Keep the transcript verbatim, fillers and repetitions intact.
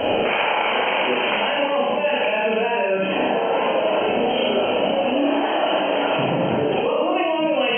Well, moving on to my